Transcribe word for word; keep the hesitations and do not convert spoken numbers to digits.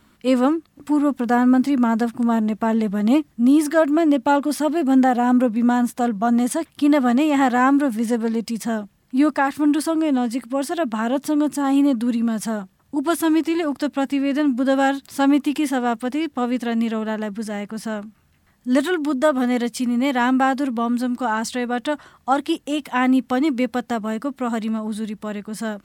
एवं पूर्व प्रधानमन्त्री माधव कुमार नेपालले भने निजगढमा नेपालको सबैभन्दा राम्रो विमानस्थल बन्नेछ किनभने यहाँ राम्रो भिजिबिलिटी छ। यो काठमाडौँसँगै नजिक पर्छ र भारतसँग चाहिने दूरीमा छ। उपसमितिले उक्त प्रतिवेदन बुधबार समितिकी सभापति पवित्र निरौलालाई बुझाएको छ। लिटल बुद्ध भनेर चिनिने रामबहादुर बमजमको आश्रयबाट अर्की एक आनी पनि बेपत्ता भएको प्रहरीमा उजुरी परेको छ।